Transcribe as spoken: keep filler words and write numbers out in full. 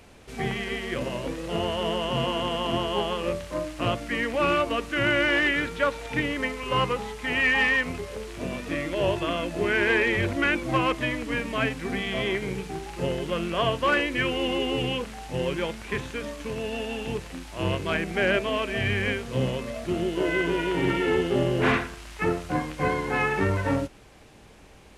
Be apart. Happy were the days, just scheming lovers' schemes. Parting all our ways meant parting with my dreams. All the love I knew, all your kisses too, are my memories of you.